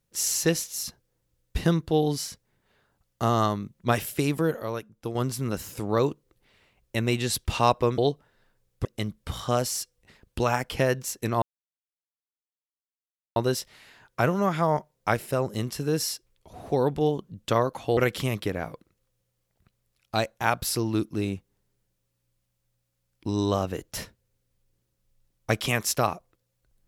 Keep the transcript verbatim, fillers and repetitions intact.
cysts, pimples. Um, my favorite are like the ones in the throat, and they just pop them, and pus, blackheads, and all, all this. I don't know how I fell into this horrible dark hole, but I can't get out. I absolutely love it. I can't stop.